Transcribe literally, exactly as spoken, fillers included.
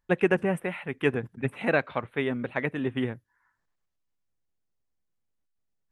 لا كده فيها سحر، كده بتسحرك حرفيا بالحاجات اللي فيها.